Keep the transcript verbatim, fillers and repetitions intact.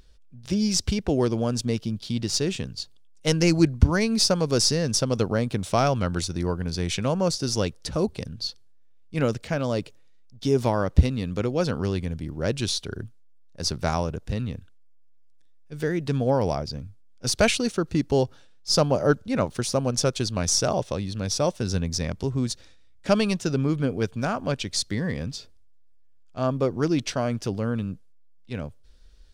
these people were the ones making key decisions. And they would bring some of us in, some of the rank and file members of the organization, almost as like tokens, you know, the kind of like give our opinion, but it wasn't really going to be registered as a valid opinion. Very demoralizing, especially for people somewhat, or, you know, for someone such as myself. I'll use myself as an example, who's coming into the movement with not much experience, um, but really trying to learn and, you know,